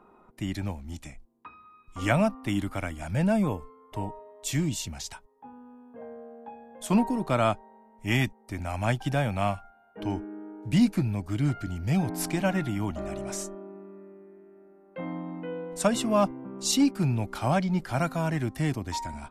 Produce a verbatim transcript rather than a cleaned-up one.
ているのを見て、嫌がっているからやめなよと注意しました。その頃から A って生意気だよなと B 君のグループに目をつけられるようになります。最初は C 君の代わりにからかわれる程度でしたが、